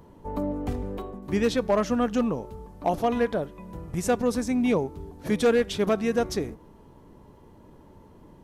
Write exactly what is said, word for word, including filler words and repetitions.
বিদেশে পড়াশোনার জন্য অফার লেটার, ভিসা প্রসেসিং নিয়েও ফিউচার এড সেবা দিয়ে যাচ্ছে